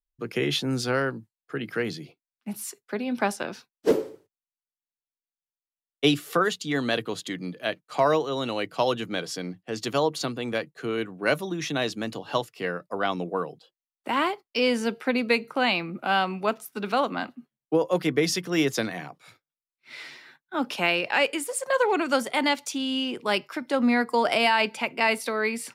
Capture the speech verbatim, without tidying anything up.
locations are pretty crazy. It's pretty impressive. A first-year medical student at Carle, Illinois College of Medicine has developed something that could revolutionize mental health care around the world. That is a pretty big claim. Um, what's the development? Well, okay, basically it's an app. Okay, I, is this another one of those N F T, like crypto miracle A I tech guy stories?